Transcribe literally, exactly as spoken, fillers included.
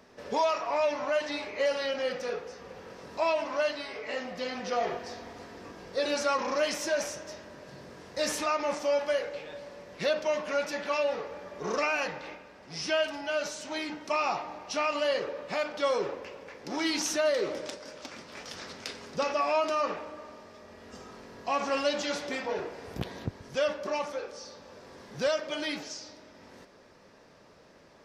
who are already alienated, already endangered. It is a racist, Islamophobic, hypocritical rag. Je ne suis pas Charlie Hebdo. We say that the honor of religious people, their prophets, their beliefs,